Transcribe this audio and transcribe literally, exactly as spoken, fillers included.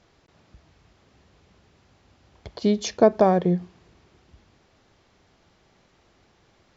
птичка тари